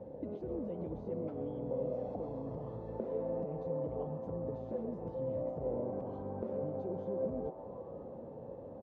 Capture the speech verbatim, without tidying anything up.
真的有些迷茫，走吧，带着你肮脏的身体，走吧，你就是无。